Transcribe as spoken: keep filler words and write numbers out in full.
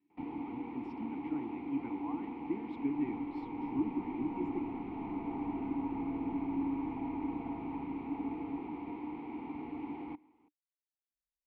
Instead of trying to keep it alive, here's good news. TruGreen is the...